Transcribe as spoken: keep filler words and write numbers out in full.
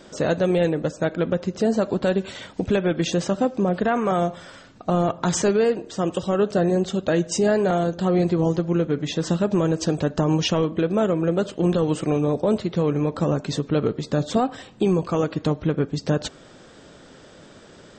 ადამიანებას ნაკლებად იციან საკუთარი უფლებების შესახებ, მაგრამ ასევე სამწუხაროდ ძალიან ცოტა იციან თავიანთი ვალდებულებების შესახებ მონაცემთა დამმუშავებლებმა, რომლებიც უნდა უზრუნველყონ თითოეული მოქალაქის უფლებების დაცვა, იმ მოქალაქეთა უფლებების დაცვა.